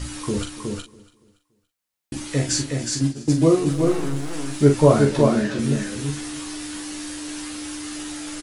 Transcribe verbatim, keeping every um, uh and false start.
course, course. Exit, exit. The world, world required, required to marry.